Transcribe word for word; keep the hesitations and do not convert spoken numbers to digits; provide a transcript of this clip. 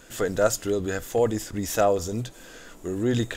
For industrial we have forty-three thousand. We're really